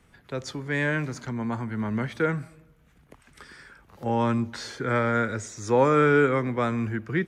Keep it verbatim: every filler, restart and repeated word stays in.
dazu wählen. Das kann man machen, wie man möchte. Und äh, es soll irgendwann ein Hybrid